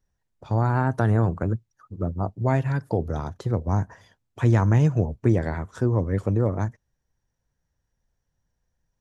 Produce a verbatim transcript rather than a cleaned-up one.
เพราะว่าตอนนี้ผมก็เริ่มแบบว่าว่ายท่ากบแล้วที่แบบว่าพยายามไม่ให้หัวเปียกอะครับคือผมเป็นคนที่แบบว่า